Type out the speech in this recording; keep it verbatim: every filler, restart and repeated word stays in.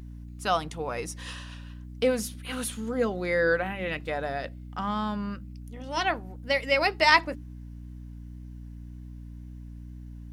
selling toys. It was it was real weird. I didn't get it. Um, There's a lot of... They went back with